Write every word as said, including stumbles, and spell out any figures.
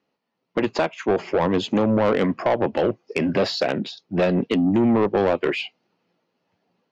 but its actual form is no more improbable, in this sense, than innumerable others.